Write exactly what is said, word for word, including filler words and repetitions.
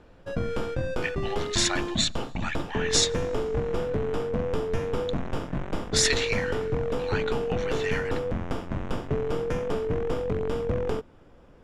And all the disciples spoke likewise. Sit here while I go over there and